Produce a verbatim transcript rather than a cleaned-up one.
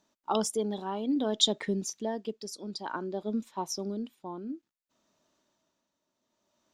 Aus den Reihen deutscher Künstler gibt es unter anderem Fassungen von